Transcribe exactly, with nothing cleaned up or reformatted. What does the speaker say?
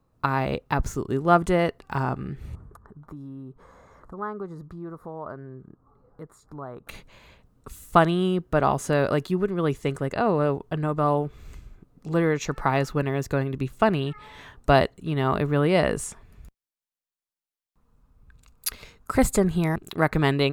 I absolutely loved it. Um, the the language is beautiful, and it's like funny, but also like you wouldn't really think like, oh, a, a Nobel Literature Prize winner is going to be funny, but you know, it really is. Kristen here recommending